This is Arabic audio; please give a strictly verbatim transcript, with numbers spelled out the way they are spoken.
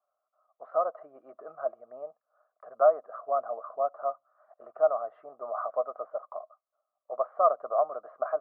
وصارت هي إيد أمها اليمين ترباية إخوانها وإخواتها اللي كانوا عايشين بمحافظة الزرقاء. وبس صارت بعمر بسمح